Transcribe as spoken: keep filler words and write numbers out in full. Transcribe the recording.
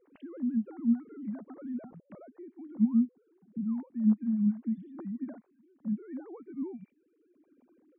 Quiero inventar una realidad paralela para que Puigdemont no entre en una crisis de ira. En realidad, Waterloo